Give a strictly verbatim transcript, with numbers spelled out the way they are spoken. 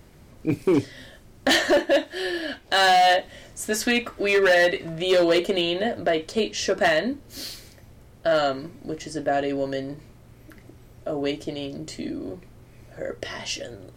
uh, so this week we read The Awakening by Kate Chopin, um, which is about a woman awakening to her passion.